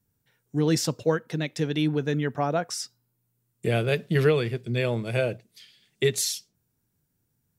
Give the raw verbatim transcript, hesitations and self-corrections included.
really support connectivity within your products? Yeah, that you really hit the nail on the head. It's